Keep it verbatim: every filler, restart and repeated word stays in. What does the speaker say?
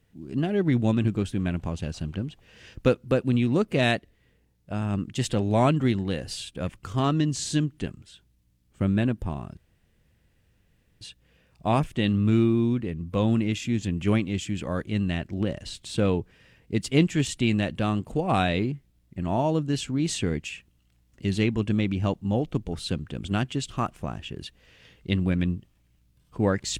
not every woman who goes through menopause has symptoms, but but when you look at um, just a laundry list of common symptoms from menopause, often mood and bone issues and joint issues are in that list. So it's interesting that Dong Quai, in all of this research, is able to maybe help multiple symptoms, not just hot flashes, in women who are experiencing